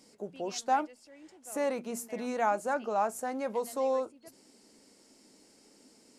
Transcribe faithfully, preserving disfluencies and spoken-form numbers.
пошта се регистрира за гласање во со